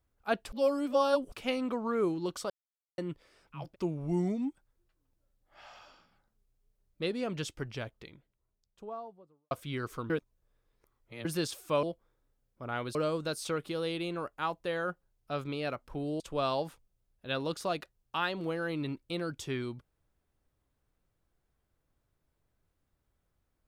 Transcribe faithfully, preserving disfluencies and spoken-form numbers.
A Toruvile kangaroo looks like an out the womb. Maybe I'm just projecting. twelve was a rough year for me. And there's this photo when I was photo that's circulating or out there of me at a pool twelve, and it looks like I'm wearing an inner tube.